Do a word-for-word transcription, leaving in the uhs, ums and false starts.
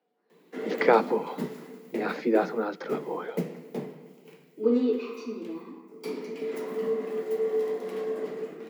Il capo mi ha affidato un altro lavoro. 문이 닫힙니다.